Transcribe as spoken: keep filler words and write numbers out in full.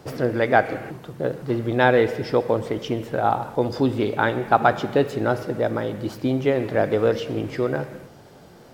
strâns legate, pentru că dezbinarea este și o consecință a confuziei, a incapacității noastre de a mai distinge între adevăr și minciună.